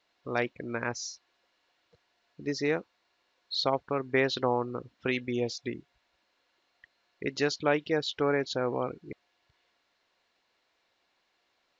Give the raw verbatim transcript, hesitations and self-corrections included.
like N A S. It is a software based on FreeBSD. It's just like a storage server.